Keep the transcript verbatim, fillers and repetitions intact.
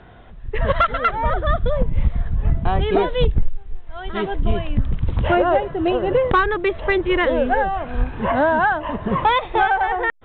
Hey, Bobby! Oh, it's a good boy. Paano best friend si Raul?